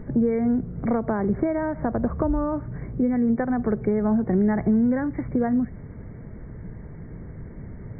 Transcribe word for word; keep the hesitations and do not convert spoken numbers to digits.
Lleven ropa ligera, zapatos cómodos y una linterna porque vamos a terminar en un gran festival musical.